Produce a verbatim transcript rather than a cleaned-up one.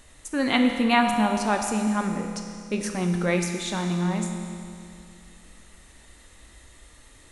"It's better than anything else now that I've seen Hamlet," exclaimed Grace with shining eyes.